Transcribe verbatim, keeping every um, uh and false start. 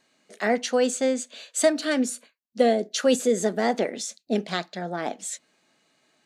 Our choices, sometimes the choices of others impact our lives.